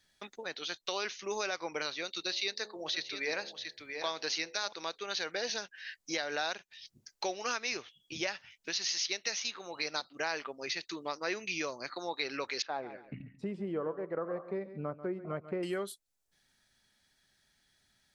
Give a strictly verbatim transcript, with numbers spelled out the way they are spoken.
Entonces todo el flujo de la conversación, tú te sientes como si estuvieras, como si estuvieras cuando te sientas a tomarte una cerveza y hablar con unos amigos y ya. Entonces se siente así como que natural, como dices tú, no, no hay un guión, es como que lo que salga. Sí, sí, yo lo que creo que es que no estoy, no es que ellos